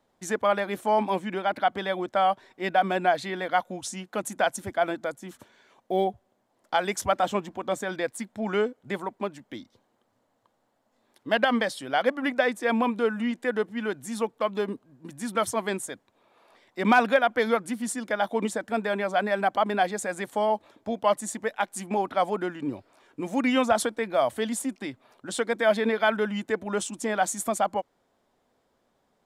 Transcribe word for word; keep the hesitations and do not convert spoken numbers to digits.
visé par les réformes en vue de rattraper les retards et d'aménager les raccourcis quantitatifs et qualitatifs au, à l'exploitation du potentiel des T I C pour le développement du pays. Mesdames, Messieurs, la République d'Haïti est membre de l'U I T depuis le dix octobre mille neuf cent vingt-sept. Et malgré la période difficile qu'elle a connue ces trente dernières années, elle n'a pas ménagé ses efforts pour participer activement aux travaux de l'Union. Nous voudrions à cet égard féliciter le secrétaire général de l'U I T pour le soutien et l'assistance apportée